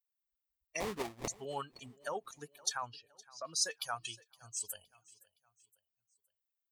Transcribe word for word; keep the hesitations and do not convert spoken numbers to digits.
Engel was born in Elk Lick Township, Somerset County, Pennsylvania.